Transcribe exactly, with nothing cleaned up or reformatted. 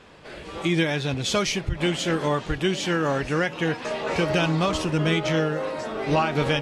either as an associate producer or a producer or a director, to have done most of the major live events.